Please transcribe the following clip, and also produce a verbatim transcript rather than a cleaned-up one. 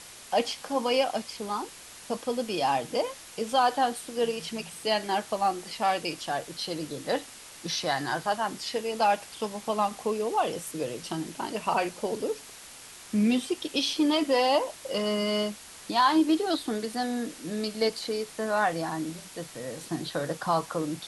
Açık havaya açılan kapalı bir yerde. E zaten sigara içmek isteyenler falan dışarıda içer, içeri gelir. Üşüyenler. Zaten dışarıya da artık soba falan koyuyorlar ya sigara içen. Bence harika olur. Müzik işine de e, yani biliyorsun bizim millet şeyi sever yani biz de severiz. Hani şöyle kalkalım